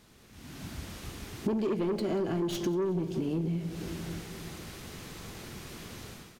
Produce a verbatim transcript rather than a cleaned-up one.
Nimm dir eventuell einen Stuhl mit Lehne.